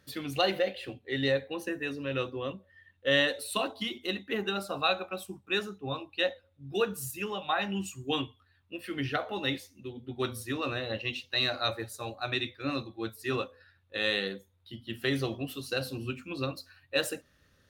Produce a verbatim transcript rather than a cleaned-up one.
dos filmes live action, ele é com certeza o melhor do ano. É, só que ele perdeu essa vaga para a surpresa do ano, que é Godzilla Minus One, um filme japonês do, do Godzilla, né? A gente tem a, a versão americana do Godzilla, é, que, que fez algum sucesso nos últimos anos. Essa